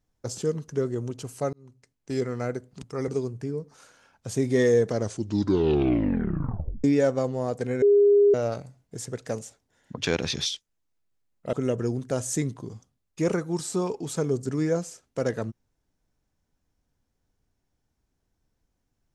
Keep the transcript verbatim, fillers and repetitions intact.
ocasión, creo que muchos fans debieron haber problemas contigo. Así que para futuro días vamos a tener esa- ese percance. Muchas gracias. Ahora con la pregunta cinco. ¿Qué recurso usan los druidas para cambiar?